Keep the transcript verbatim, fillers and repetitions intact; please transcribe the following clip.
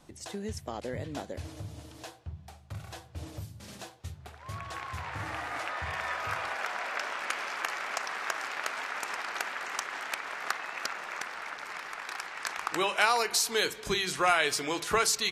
It's to his father and mother. Will Alex Smith please rise, and will Trustee